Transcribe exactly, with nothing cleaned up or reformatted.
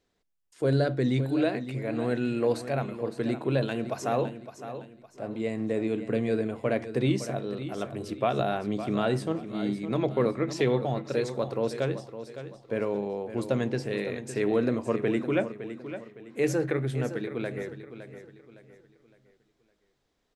Fue la película que ganó el Oscar a mejor película el año pasado. También le dio el premio de mejor actriz al- a la principal, a Mickey Madison. Y no me acuerdo, creo que se llevó como tres, cuatro Oscars, pero justamente se, se llevó el de mejor película. Esa creo que es una película que